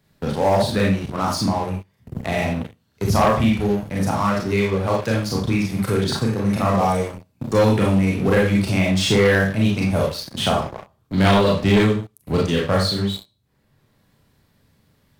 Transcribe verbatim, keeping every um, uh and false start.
We're all Sudanese, we're not Somali. And it's our people, and it's an honor to be able to help them. So please, if you could, just click the link in our bio. Go donate whatever you can. Share. Anything helps. Inshallah. May Allah deal with the oppressors